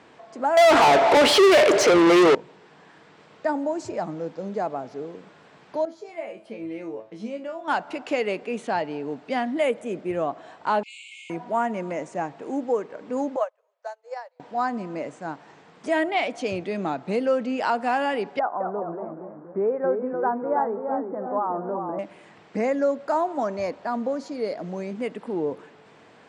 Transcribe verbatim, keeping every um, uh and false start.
ကျမတို့ဟာကိုရှိတဲ့အချိန်လေးကိုတန်ဖိုးရှိအောင်လို့သုံးကြပါစို့ကိုရှိတဲ့အချိန်လေးကိုအရင်တုန်းကဖြစ်ခဲ့တဲ့ကိစ္စတွေကိုပြန်လှည့်ကြည့်ပြီးတော့အာပွားနေမဲ့အစားတူဖို့တူဖို့တန်တရားပွားနေမဲ့အစားကြံတဲ့အချိန်အတွင်းမှာဘယ်လိုဒီအာဃာတတွေပျောက်အောင်လုပ်မလဲဘယ်လိုဒီတန်တရားတွေကျင့်ဆင်သွားအောင်လုပ်မလဲဘယ်လိုကောင်းမွန်တဲ့တန်ဖိုးရှိတဲ့အမွေနှစ်တစ်ခုကို